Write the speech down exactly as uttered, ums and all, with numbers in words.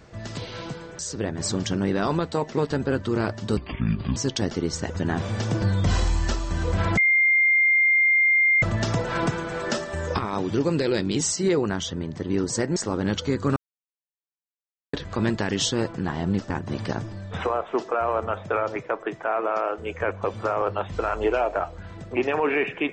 Vreme sunčano i veoma toplo, temperatura do trideset četiri stepena. A u drugom delu emisije, u našem intervju sedmi slovenački ekonomist komentariše najamnih radnika. Sva su prava na strani kapitala, nikakva prava na strani rada. I ne možeš ti